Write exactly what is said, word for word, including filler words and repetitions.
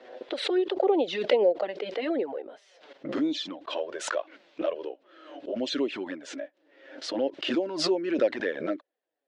とそういうところに重点が置かれていたように思います。分子の顔ですか。なるほど、面白い表現ですね。その軌道の図を見るだけでなんか